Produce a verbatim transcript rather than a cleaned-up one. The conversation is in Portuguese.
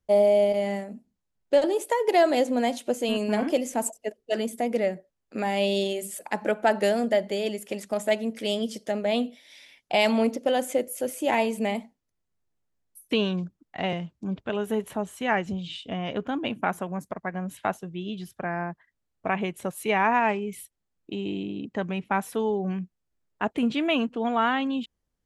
É, pelo Instagram mesmo, né? Tipo assim, não que Uhum. eles façam coisa pelo Instagram, mas a propaganda deles, que eles conseguem cliente também, é muito pelas redes sociais, né? Sim, é, muito pelas redes sociais. A gente- é, eu também faço algumas propagandas, faço vídeos para para redes sociais e também faço atendimento online